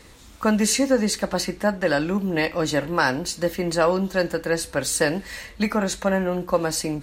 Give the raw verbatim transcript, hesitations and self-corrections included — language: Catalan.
Condició de discapacitat de l'alumne o germans de fins a un trenta-tres per cent li corresponen un coma cinc